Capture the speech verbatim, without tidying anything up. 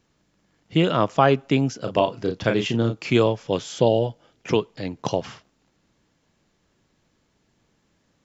Here are five things about the traditional cure for sore throat and cough.